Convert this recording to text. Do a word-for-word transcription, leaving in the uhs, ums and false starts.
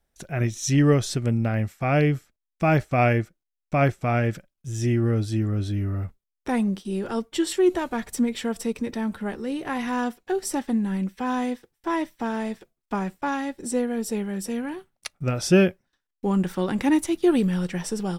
and it's zero seven nine five five five five five zero zero zero. Thank you. I'll just read that back to make sure I've taken it down correctly. I have oh seven nine five five five five five zero zero zero. That's it. Wonderful. And can I take your email address as well,